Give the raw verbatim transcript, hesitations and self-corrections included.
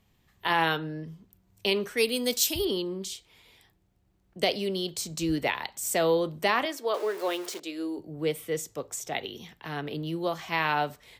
um, and creating the change that you need to do that. So that is what we're going to do with this book study. Um, and you will have